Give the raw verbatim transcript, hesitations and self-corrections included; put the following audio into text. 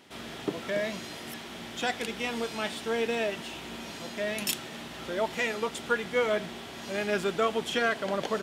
Okay, check it again with my straight edge. Okay, say okay, it looks pretty good, and then as a double check, I want to put